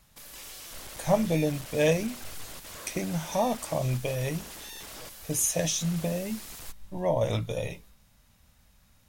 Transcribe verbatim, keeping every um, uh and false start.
Cumberland Bay, King Haakon Bay, Possession Bay, Royal Bay